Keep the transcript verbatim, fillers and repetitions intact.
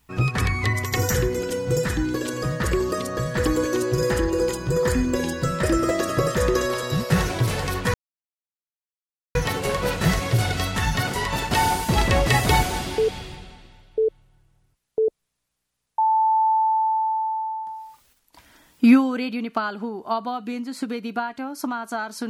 यो radio Nepal हो। अब बेन्जु सुवेदीबाट समाचार सुन